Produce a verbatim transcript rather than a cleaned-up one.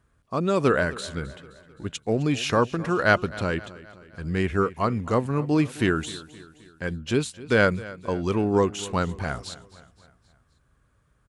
Another accident, which only sharpened her appetite and made her ungovernably fierce, and just then a little roach swam past.